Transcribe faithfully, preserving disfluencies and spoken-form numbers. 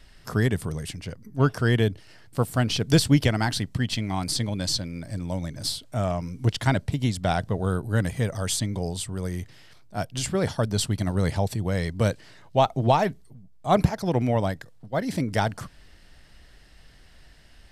created for relationship. We're created for friendship. This weekend, I'm actually preaching on singleness and, and loneliness, um, which kind of piggies back, but we're, we're going to hit our singles really, uh, just really hard this week in a really healthy way. But why, why unpack a little more, like, why do you think God